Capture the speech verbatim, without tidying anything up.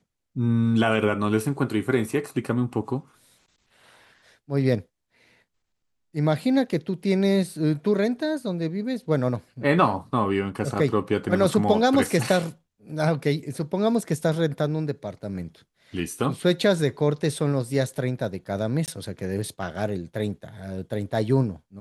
Mm, la verdad, no les encuentro diferencia. Explícame un poco. Muy bien. Imagina que tú tienes, eh, ¿tú rentas donde vives? Bueno, no. Eh, no, no, vivo en Ok. casa propia. Bueno, Tenemos como supongamos que tres. estás, ah, ok, supongamos que estás rentando un departamento. Tus ¿Listo? fechas de corte son los días treinta de cada mes, o sea que debes pagar el treinta, ah, treinta y uno, ¿no?